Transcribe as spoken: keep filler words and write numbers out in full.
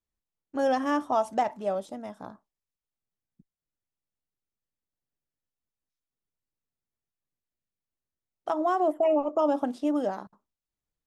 มือละห้าคอร์สแบบเดียวใช่ไหมคะต้องว่าบุฟเฟ่ต์เพราะตัวเป็นคนขี้เบื่อ